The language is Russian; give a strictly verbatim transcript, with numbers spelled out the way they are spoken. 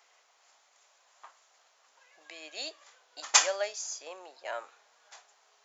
бери и делай семья